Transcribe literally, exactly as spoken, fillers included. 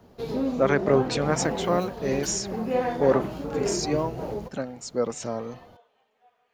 La reproducción asexual es por fisión transversal.